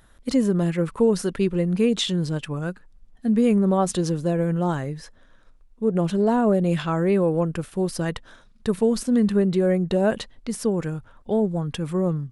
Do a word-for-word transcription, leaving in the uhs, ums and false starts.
It is a matter of course that people engaged in such work, and being the masters of their own lives, would not allow any hurry or want of foresight to force them into enduring dirt, disorder, or want of room.